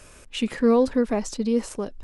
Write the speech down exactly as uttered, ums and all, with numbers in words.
She curled her fastidious lip.